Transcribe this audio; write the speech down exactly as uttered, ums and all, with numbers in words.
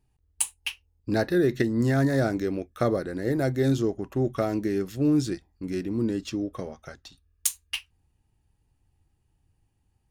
natereka ennyaanya yange mu kkabada naye nagenza okutuuka ng'evunze ng'erimu n'ekiwuka wakati.